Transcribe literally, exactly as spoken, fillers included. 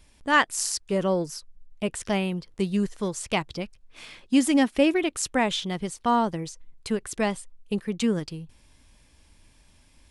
"That's skittles," exclaimed the youthful skeptic, using a favorite expression of his father's to express incredulity.